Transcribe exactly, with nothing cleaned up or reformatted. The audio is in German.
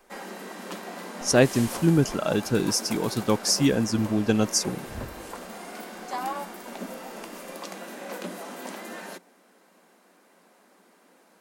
Seit dem Frühmittelalter ist die Orthodoxie ein Symbol der Nation.